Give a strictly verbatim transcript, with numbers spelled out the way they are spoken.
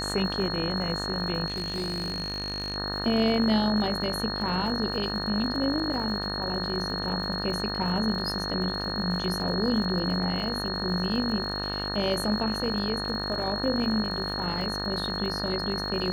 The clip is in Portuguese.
sem querer, né, esse ambiente de... É, não, mas nesse caso, é muito bem lembrado tu falar disso, tá? Porque esse caso do sistema de, de saúde, do N H S, inclusive, é, são parcerias que o próprio Reino Unido faz com instituições do exterior